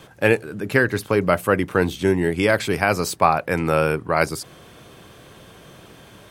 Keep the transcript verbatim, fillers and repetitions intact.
And it, the character's played by Freddie Prinze Junior He actually has a spot in the Rise of